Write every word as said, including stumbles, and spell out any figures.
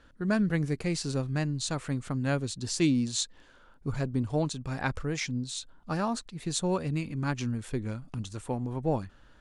Remembering the cases of men suffering from nervous disease who had been haunted by apparitions, I asked if he saw any imaginary figure under the form of a boy.